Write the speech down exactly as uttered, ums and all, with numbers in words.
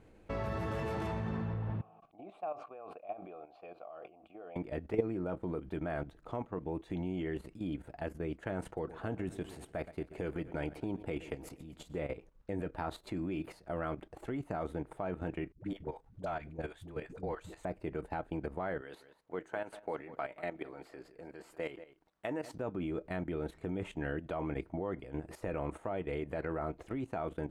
New South Wales ambulances are enduring a daily level of demand comparable to New Year's Eve as they transport hundreds of suspected COVID nineteen patients each day. In the past two weeks, around three thousand five hundred people diagnosed with or suspected of having the virus were transported by ambulances in the state. N S W Ambulance Commissioner Dominic Morgan said on Friday that around three thousand